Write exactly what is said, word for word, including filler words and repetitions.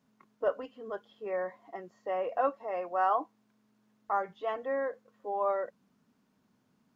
But we can look here and say, okay, well, our gender for